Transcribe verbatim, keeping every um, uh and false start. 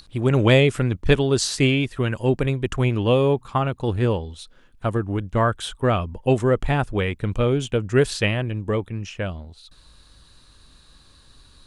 He went away from the pitiless sea through an opening between low conical hills, covered with dark scrub, over a pathway composed of drift sand and broken shells.